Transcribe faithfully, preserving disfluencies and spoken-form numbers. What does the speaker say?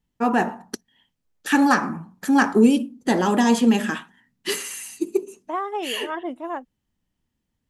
ก็แบบข้างหลังข้างหลังอุ๊ยแต่เล่าได้ใช่ไหมคะ ได้มาถึงขนาด